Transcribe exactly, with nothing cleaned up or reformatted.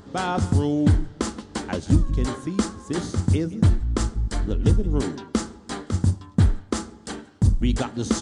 bathroom. As you can see, this is the living room. We got the